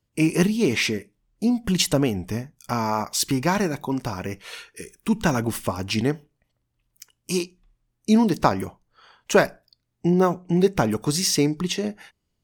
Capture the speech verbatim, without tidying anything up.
e riesce implicitamente a spiegare e raccontare eh, tutta la goffaggine e in un dettaglio, cioè una, un dettaglio così semplice